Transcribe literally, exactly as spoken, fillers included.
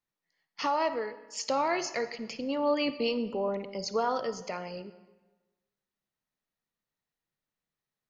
However, stars are continually being born as well as dying.